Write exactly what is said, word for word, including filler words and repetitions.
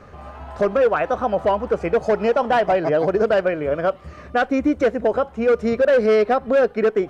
ทนไม่ไหวต้องเข้ามาฟ้องผู้ตัดสินว่าคนนี้ต้องได้ใบเหลืองคนนี้ต้องได้ใบเหลืองนะครับนาทีที่เจ็ดสิบหกครับ ที โอ ที ก็ได้เฮครับเมื่อกิรติ